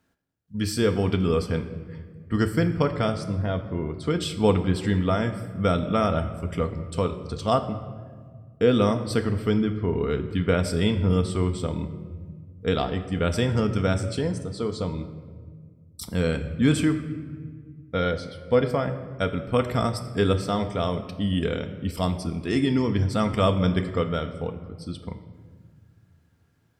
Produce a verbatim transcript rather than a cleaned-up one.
Vi ser, hvor det leder os hen. Du kan finde podcasten her på Twitch, hvor det bliver streamet live hver lørdag fra klokken tolv til tretten. Eller så kan du finde det på diverse enheder, såsom, eller ikke diverse enheder, diverse tjenester, såsom øh, YouTube, øh, Spotify, Apple Podcast eller SoundCloud i, øh, i fremtiden. Det er ikke endnu, at vi har SoundCloud, men det kan godt være, at vi får det på et tidspunkt.